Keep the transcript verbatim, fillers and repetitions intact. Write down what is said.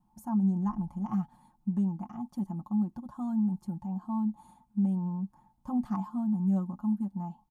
sau mình nhìn lại mình thấy là à, mình đã trở thành một con người tốt hơn, mình trưởng thành hơn, mình thông thái hơn là nhờ vào công việc này.